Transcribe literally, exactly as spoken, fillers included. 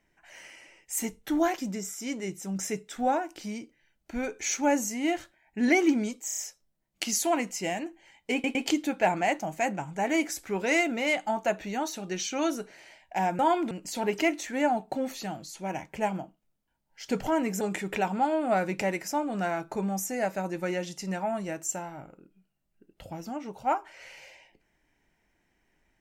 C'est toi qui décides et donc c'est toi qui peux choisir les limites qui sont les tiennes et, et qui te permettent en fait ben, d'aller explorer, mais en t'appuyant sur des choses euh, sur lesquelles tu es en confiance. Voilà, clairement. Je te prends un exemple que clairement, avec Alexandre, on a commencé à faire des voyages itinérants il y a de ça trois ans, je crois.